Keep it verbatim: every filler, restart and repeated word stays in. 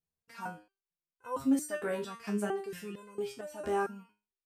kann. Auch Mister Granger kann seine Gefühle nun nicht mehr verbergen.